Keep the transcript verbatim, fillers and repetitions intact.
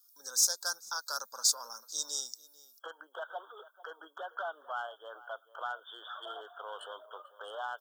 menyelesaikan akar persoalan ini. Kebijakan kebijakan baik yang transisi terus untuk P H